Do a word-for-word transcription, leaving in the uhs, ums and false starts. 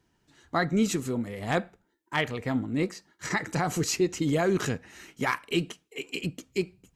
waar ik niet zoveel mee heb, eigenlijk helemaal niks, ga ik daarvoor zitten juichen. Ja, ik, ik, ik,